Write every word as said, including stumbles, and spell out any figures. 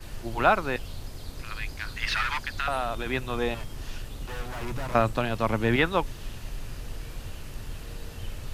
popular de flamenca. Y sabemos que está bebiendo de, de la guitarra de Antonio Torres, bebiendo